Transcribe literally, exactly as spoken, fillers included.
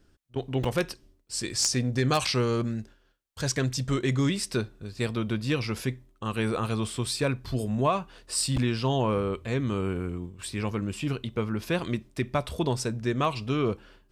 Donc, donc en fait, c'est, c'est une démarche euh, presque un petit peu égoïste, c'est-à-dire de, de dire je fais un réseau, un réseau social pour moi, si les gens euh, aiment, euh, ou si les gens veulent me suivre, ils peuvent le faire, mais t'es pas trop dans cette démarche de